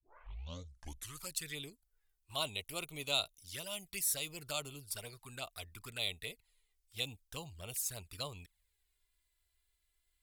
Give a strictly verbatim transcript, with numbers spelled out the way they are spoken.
భద్రతా చర్యలు మా నెట్వర్క్ మీద ఎలాంటి సైబర్ దాడులు జరగకుండా అడ్డుకున్నాయంటే ఎంతో మనశ్శాంతిగా ఉంది.